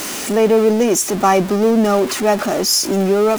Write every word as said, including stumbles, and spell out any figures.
later released by Blue Note Records in Europe